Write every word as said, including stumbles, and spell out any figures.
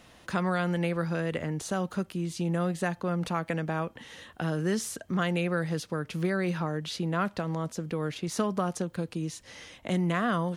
come around the neighborhood and sell cookies, you know exactly what I'm talking about. Uh, this, my neighbor has worked very hard. She knocked on lots of doors. She sold lots of cookies. And now